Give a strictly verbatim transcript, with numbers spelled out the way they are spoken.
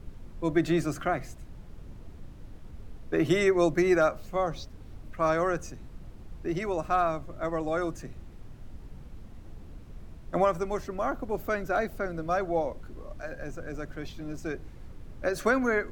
will be Jesus Christ. That he will be that first priority. That he will have our loyalty. And one of the most remarkable things I've found in my walk as, as a Christian is that it's when we're,